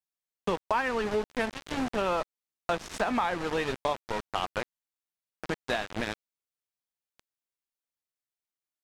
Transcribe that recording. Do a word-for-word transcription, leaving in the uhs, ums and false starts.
So finally, we'll transition to a semi-related Buffalo topic. Quick that minute.